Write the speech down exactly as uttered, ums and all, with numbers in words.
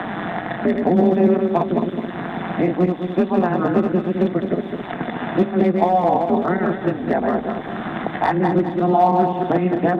all impossible, in which civil and religious liberties which they all earnest endeavor, and in which the law is strained against